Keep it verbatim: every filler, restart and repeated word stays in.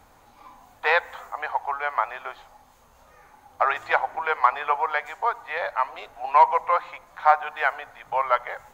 tape আমি সকলোৱে মানি লৈছো আৰু এতিয়া সকলোৱে মানি ল'ব লাগিব যে আমি গুণগত শিক্ষা যদি আমি দিব লাগে